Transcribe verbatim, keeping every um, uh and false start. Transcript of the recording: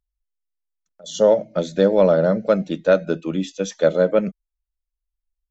Açò es deu a la gran quantitat de turistes que reben.